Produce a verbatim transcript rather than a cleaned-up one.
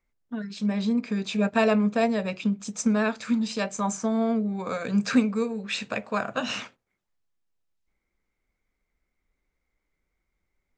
Ouais, j'imagine que tu vas pas à la montagne avec une petite Smart ou une Fiat cinq cents ou heu, une Twingo ou je sais pas quoi.